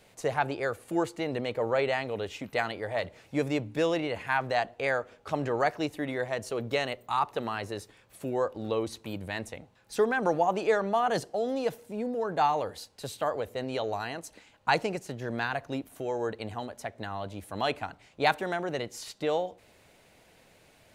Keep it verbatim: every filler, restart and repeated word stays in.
to have the air forced in to make a right angle to shoot down at your head. You have the ability to have that air come directly through to your head, so again, it optimizes for low-speed venting. So remember, while the Armada is only a few more dollars to start with than the Alliance, I think it's a dramatic leap forward in helmet technology from Icon. You have to remember that it's still